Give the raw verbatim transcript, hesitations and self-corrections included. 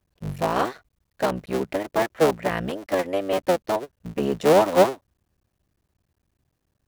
वाह, कंप्यूटर पर प्रोग्रामिंग करने में तो तुम बेजोड़ हो।